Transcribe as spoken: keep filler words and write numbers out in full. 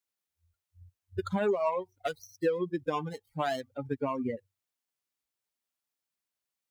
The Carlals are still the dominant tribe of the Galyat.